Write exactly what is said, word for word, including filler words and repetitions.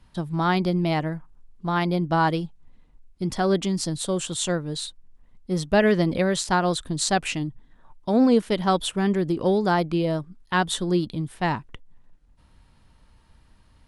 of mind and matter, mind and body, intelligence and social service, is better than Aristotle's conception only if it helps render the old idea obsolete in fact.